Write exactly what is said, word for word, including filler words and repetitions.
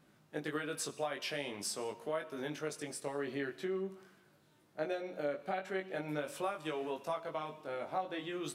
integrated supply chains. So quite an interesting story here too. And then uh, Patrick and uh, Flavio will talk about uh, how they use